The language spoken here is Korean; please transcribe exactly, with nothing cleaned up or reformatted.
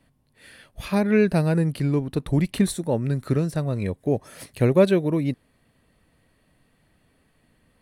화를 당하는 길로부터 돌이킬 수가 없는 그런 상황이었고 결과적으로 이